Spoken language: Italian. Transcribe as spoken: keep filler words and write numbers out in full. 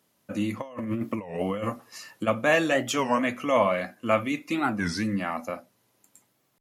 Di Hornblower, la bella e giovane Chloe, la vittima designata.